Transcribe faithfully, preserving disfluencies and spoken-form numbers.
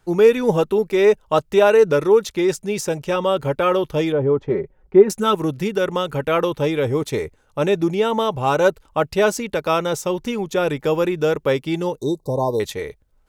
ઉમેર્યું હતું કે, અત્યારે દરરોજ કેસની સંખ્યામાં ઘટાડો થઈ રહ્યો છે, કેસના વૃદ્ધિદરમાં ઘટાડો થઈ રહ્યો છે અને દુનિયામાં ભારત અઠ્યાસી ટકાના સૌથી ઊંચા રિકવરી દર પૈકીનો એક ધરાવે છે.